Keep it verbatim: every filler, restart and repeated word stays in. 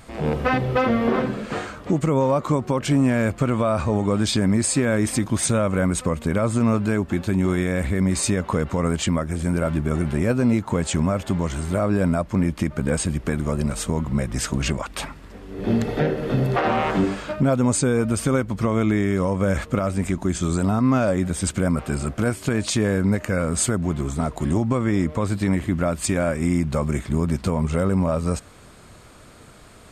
Upravo ovako počinje prva ovogodišnja emisija iz ciklusa Vreme sporta i razonode. U pitanju je emisija koja je porodični magazin Radio Beograda jedan i koja će u martu, Bože zdravlja, napuniti pedeset pet godina svog medijskog života. Nadamo se da ste lepo proveli ove praznike koji su za nama i da se spremate za predstojeće. Neka sve bude u znaku ljubavi, pozitivnih vibracija i dobrih ljudi. To vam želimo, a za